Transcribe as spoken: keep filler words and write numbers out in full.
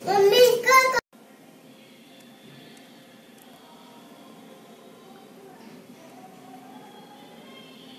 mummy इसका